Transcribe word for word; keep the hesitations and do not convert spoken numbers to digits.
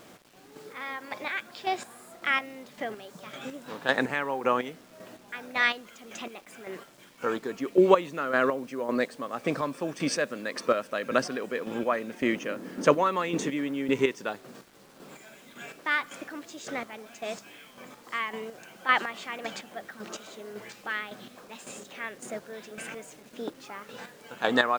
Um, an actress and filmmaker. Okay, and how old are you? I'm nine, but I'm ten next month. Very good. You always know how old you are next month. I think I'm forty-seven next birthday, but that's a little bit of a way in the future. So why am I interviewing you here today? About the competition I've entered, um, about my Shiny Metal book competition by Leicester Council Building Skills for the Future. Okay, now